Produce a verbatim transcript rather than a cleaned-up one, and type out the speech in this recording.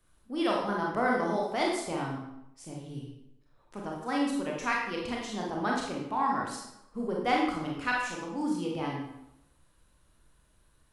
"We don't want to burn the whole fence down," said he, "for the flames would attract the attention of the Munchkin farmers, who would then come and capture the Woozy again."